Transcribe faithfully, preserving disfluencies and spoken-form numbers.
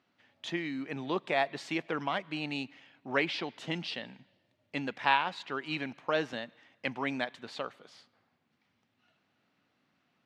to and look at to see if there might be any racial tension in the past or even present and bring that to the surface.